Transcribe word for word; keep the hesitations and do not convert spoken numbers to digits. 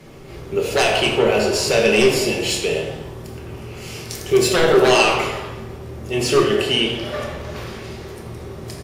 The flat key core has a seven eighths inch spin. To install the lock, insert your key